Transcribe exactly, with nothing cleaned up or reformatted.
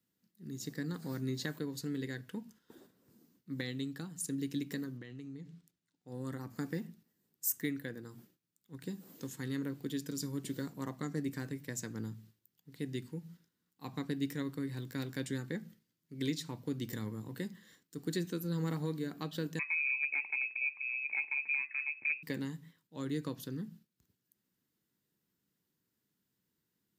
नीचे करना और नीचे आपको ऑप्शन मिलेगा एक ठो बैंडिंग का, सिंपली क्लिक करना बैंडिंग में और आपका पे स्क्रीन कर देना। ओके, तो फाइनली हमारा कुछ इस तरह से हो चुका है और आपका पे दिखाते कि कैसा बना। ओके, देखो आपका पे दिख रहा होगा कोई हल्का हल्का जो यहाँ पे ग्लिच आपको दिख रहा होगा। ओके, तो कुछ इस तरह से हमारा हो गया। अब चलते हैं करना है ऑडियो के ऑप्शन में।